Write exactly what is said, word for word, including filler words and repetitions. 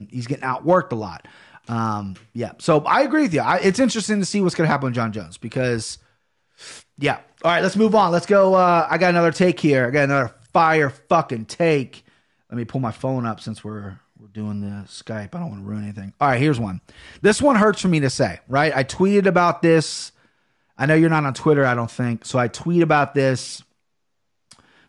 He's getting outworked a lot. Um, yeah. So I agree with you. I, it's interesting to see what's going to happen with Jon Jones because, yeah. All right, let's move on. Let's go. Uh, I got another take here. I got another fire fucking take. Let me pull my phone up since we're we're doing the Skype. I don't want to ruin anything. All right, here's one. This one hurts for me to say, right? I tweeted about this. I know you're not on Twitter, I don't think. So I tweet about this